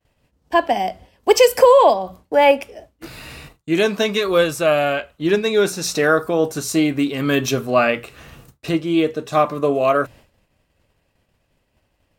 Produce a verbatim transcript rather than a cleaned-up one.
puppet, which is cool. Like, you didn't think it was uh, you didn't think it was hysterical to see the image of like Piggy at the top of the water?